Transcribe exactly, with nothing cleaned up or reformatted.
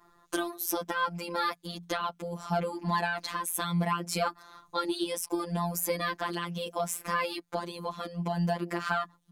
सत्रौं शताब्दीमा यी टापुहरू मराठा साम्राज्य अनि यसको नौसेनाका लागि अस्थायी परिवहन बन्दरगाह